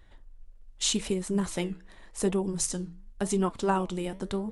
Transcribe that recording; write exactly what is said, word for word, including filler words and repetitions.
"She fears nothing," said Ormiston, as he knocked loudly at the door.